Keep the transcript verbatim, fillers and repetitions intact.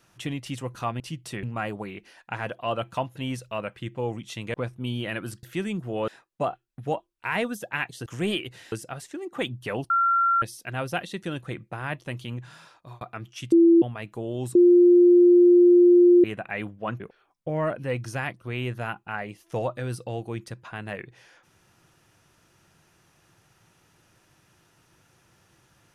Opportunities were coming to my way. I had other companies, other people reaching out with me, and it was feeling was. But what I was actually great was I was feeling quite guilty, and I was actually feeling quite bad, thinking, "Oh, I'm cheating on my goals the way that I want to, or the exact way that I thought it was all going to pan out."